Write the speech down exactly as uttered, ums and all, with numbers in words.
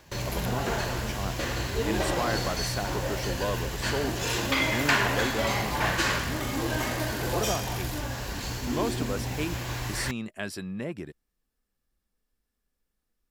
of a mother and a child, and inspired by the sacrificial love of a soldier willing to lay down his life. What about hate? For most of us, hate is seen as a negative.